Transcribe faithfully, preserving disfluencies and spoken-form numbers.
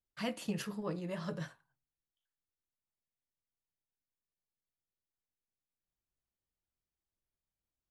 还挺出乎我意料的。